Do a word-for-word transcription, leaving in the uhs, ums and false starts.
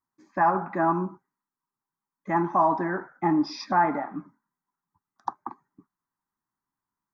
Foudgum, Den Helder and Schiedam.